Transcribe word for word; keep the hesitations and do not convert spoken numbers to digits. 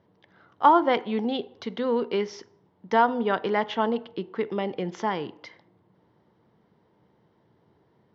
All that you need to do is dump your electronic equipment inside.